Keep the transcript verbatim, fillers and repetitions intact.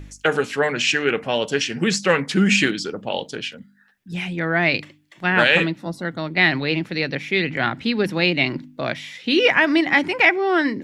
ever thrown a shoe at a politician. Who's thrown two shoes at a politician? Yeah, you're right. Wow, right? Coming full circle again, waiting for the other shoe to drop. He was waiting, Bush. He, I mean, I think everyone